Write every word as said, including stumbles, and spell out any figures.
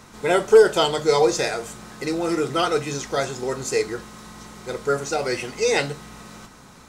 We're going to have a prayer time like we always have. Anyone who does not know Jesus Christ as Lord and Savior, got a prayer for salvation. And